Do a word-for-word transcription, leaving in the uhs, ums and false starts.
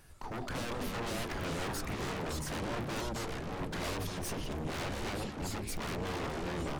Kuhkauen Verlag, Herausgeber aus Kammerbande, entlarven sich im Jahrgang diese zwei Millionen Jahre.